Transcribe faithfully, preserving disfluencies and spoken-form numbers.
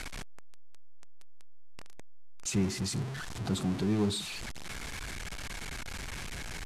Sí, sí, sí. Entonces, como te digo, es